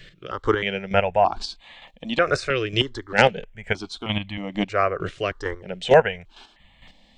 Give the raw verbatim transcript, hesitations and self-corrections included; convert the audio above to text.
uh, putting it in a metal box. And you don't necessarily need to ground it because it's going to do a good job at reflecting and absorbing